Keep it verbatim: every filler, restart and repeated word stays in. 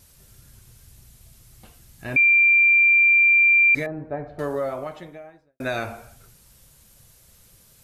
And again, thanks for uh, watching, guys. And uh,